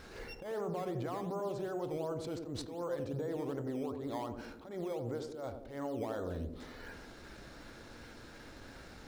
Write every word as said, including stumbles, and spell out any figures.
Hey everybody, John Burroughs here with Alarm System Store, and today we're going to be working on Honeywell Vista panel wiring.